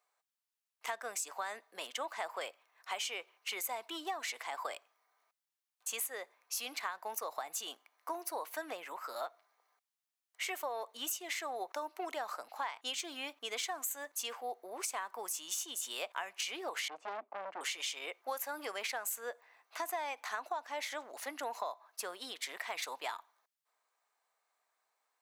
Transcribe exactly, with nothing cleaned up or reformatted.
他更喜欢每周开会，还是只在必要时开会？其次，巡查工作环境，工作氛围如何？是否一切事物都步调很快，以至于你的上司几乎无暇顾及细节，而只有时间关注事实？我曾有位上司，他在谈话开始五分钟后就一直看手表。